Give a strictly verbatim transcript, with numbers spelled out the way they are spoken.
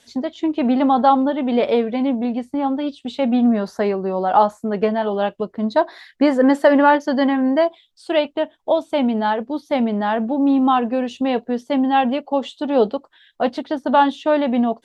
içinde, çünkü bilim adamları bile evrenin bilgisinin yanında hiçbir şey bilmiyor sayılıyorlar aslında genel olarak bakınca. Biz mesela üniversite döneminde sürekli o seminer, bu seminer, bu mimar görüşme yapıyor, seminer diye koşturuyorduk. Açıkçası ben şöyle bir nokta